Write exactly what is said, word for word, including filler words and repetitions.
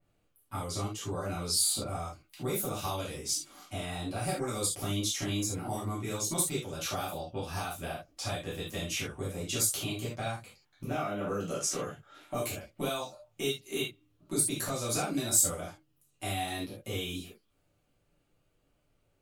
I was on tour, and I was uh, away for the holidays. And I had one of those planes, trains, and automobiles. Most people that travel will have that type of adventure where they just can't get back. No, I never heard that story. Okay. Well, it, it was because I was out in Minnesota, and a